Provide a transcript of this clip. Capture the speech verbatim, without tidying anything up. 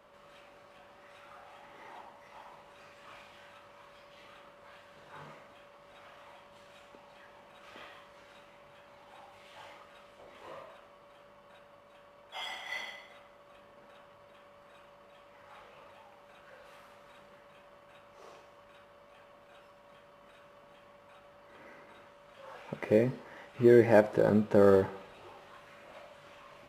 Okay, here you have to enter